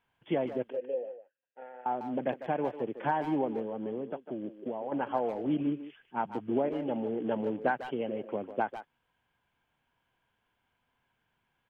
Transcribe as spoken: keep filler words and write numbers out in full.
haijatolewa. Uh, madaktari wa serikali wame, wameweza ku, kuwaona hao wawili, uh, Bobi Wine na, na mwenzake anaitwa Zak.